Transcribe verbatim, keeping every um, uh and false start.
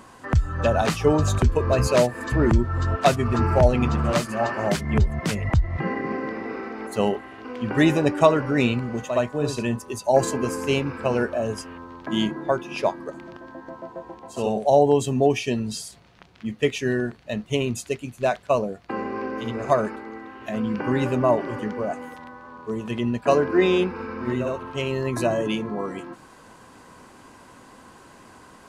that I chose to put myself through other than falling into drugs and alcohol to deal with the pain. So you breathe in the color green, which by coincidence is also the same color as the heart chakra. So all those emotions you picture and pain sticking to that color in your heart, and you breathe them out with your breath. Breathe in the color green, breathe out the pain and anxiety and worry.